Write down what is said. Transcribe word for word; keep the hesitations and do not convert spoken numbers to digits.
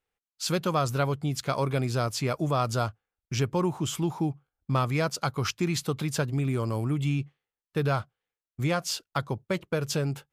Svetová zdravotnícka organizácia uvádza, že poruchu sluchu má viac ako štyristotridsať miliónov ľudí, teda viac ako päť percent